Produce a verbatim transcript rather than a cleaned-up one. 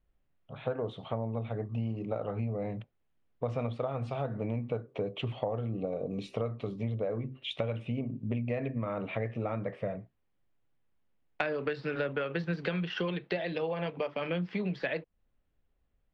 حلو، سبحان الله الحاجات دي لا رهيبة يعني. بس انا بصراحة انصحك بان انت ت- تشوف حوار ال- الاستيراد التصدير ده قوي، تشتغل فيه بالجانب مع الحاجات اللي عندك فعلا. ايوه، بزنس بزنس جنب الشغل بتاعي اللي هو انا ببقى فاهمان فيه ومساعد